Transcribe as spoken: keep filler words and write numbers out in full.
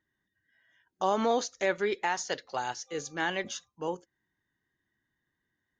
Almost every asset class is managed both